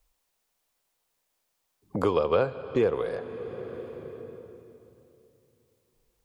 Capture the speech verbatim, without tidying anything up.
Глава первая.